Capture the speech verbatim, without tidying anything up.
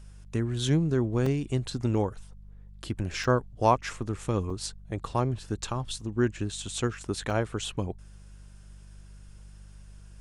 They resumed their way into the north, keeping a sharp watch for their foes and climbing to the tops of the ridges to search the sky for smoke.